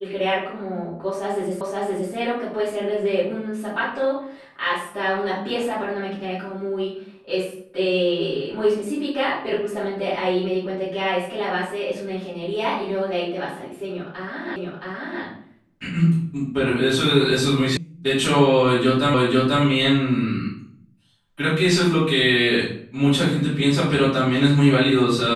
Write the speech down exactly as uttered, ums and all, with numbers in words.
crear como cosas desde cosas desde cero, que puede ser desde un zapato hasta una pieza para una maquinaria como muy, este, muy específica, pero justamente ahí me di cuenta que ah, es que la base es una ingeniería y luego de ahí te vas a diseño. Ah, diseño, ah. Pero eso, eso es muy... De hecho, yo, tam- yo también creo que eso es lo que mucha gente piensa, pero también es muy válido. O sea,